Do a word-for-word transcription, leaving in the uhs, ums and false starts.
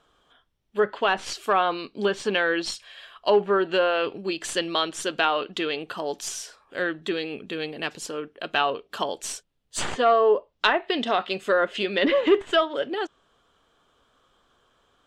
requests from listeners over the weeks and months about doing cults, or doing doing an episode about cults. So I've been talking for a few minutes, so now